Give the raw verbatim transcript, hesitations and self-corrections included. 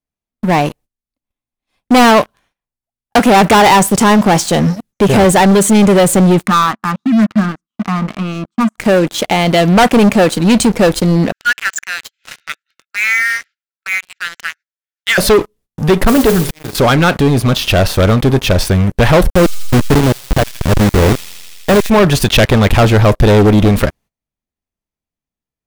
Right. Now, okay, I've got to ask the time question because yeah. I'm listening to this and you've got a humor coach and a chess coach and a marketing coach and a YouTube coach and a podcast coach. Where, where do you find the time? Yeah, so they come in different phases. So I'm not doing as much chess, so I don't do the chess thing. The health coach is pretty much every day. And it's more of just a check-in, like, how's your health today? What are you doing for